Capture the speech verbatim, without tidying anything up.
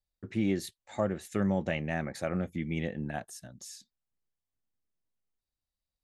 entropy is part of thermodynamics. I don't know if you mean it in that sense.